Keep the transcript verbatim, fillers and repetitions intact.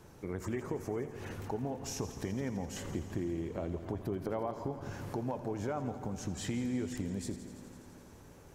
El reflejo fue cómo sostenemos este, a los puestos de trabajo, cómo apoyamos con subsidios y en ese